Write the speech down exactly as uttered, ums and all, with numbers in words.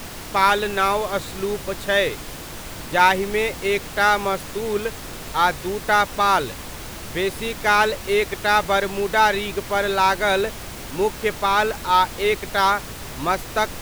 पालनाव sloop छै, जाहिमे एकटा मस्तूल आ दूटा पाल, बेसीकाल एकटा बरमूडा रिग पर लागल मुख्य पाल आ एकटा मस्तक